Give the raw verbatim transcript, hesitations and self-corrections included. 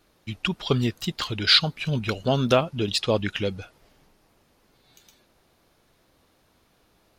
Du tout premier titre de champion du Rwanda de l'histoire du club.